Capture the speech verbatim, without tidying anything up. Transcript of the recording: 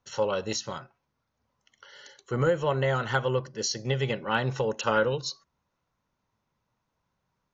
follow this one. If we move on now and have a look at the significant rainfall totals,